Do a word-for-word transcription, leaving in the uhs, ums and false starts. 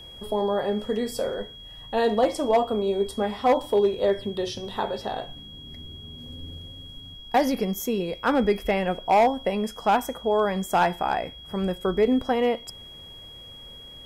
performer and producer, and I'd like to welcome you to my healthfully air-conditioned habitat. As you can see, I'm a big fan of all things classic horror and sci-fi, from the Forbidden Planet